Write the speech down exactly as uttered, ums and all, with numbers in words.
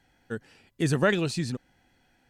is a regular season